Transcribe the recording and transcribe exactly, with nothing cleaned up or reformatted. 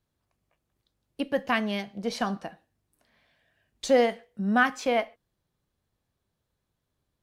I pytanie dziesiąte. Czy macie